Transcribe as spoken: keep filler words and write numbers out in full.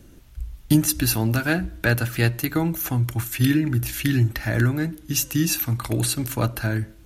Insbesondere bei der Fertigung von Profilen mit vielen Teilungen ist dies von großem Vorteil.